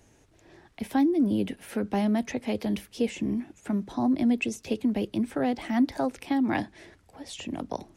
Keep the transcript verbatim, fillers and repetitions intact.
I find the need for biometric identification from palm images taken by infrared handheld camera questionable.